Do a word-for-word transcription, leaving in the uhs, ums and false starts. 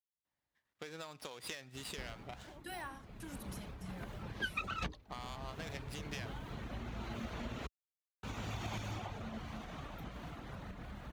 不是那种走线机器人吧？对啊，就是走线机器人。啊，那个很经典。